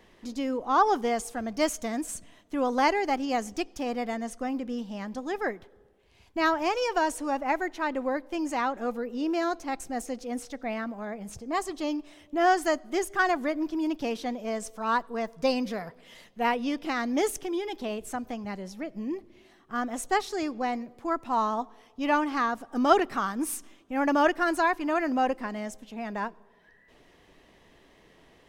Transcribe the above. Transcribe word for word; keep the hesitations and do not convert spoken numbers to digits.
to do all of this from a distance through a letter that he has dictated and is going to be hand-delivered. Now, any of us who have ever tried to work things out over email, text message, Instagram, or instant messaging knows that this kind of written communication is fraught with danger, that you can miscommunicate something that is written, um, especially when, poor Paul, you don't have emoticons. You know what emoticons are? If you know what an emoticon is, put your hand up.